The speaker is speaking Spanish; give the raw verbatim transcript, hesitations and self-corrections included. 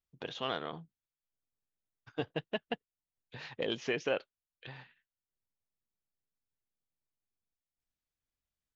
en persona, ¿no? El César.